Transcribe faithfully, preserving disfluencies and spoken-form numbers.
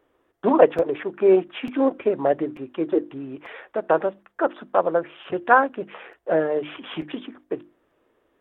누가 전에 슈게 치중태 마데디 계제디 다다다 값스빠발라 셰타게 십지식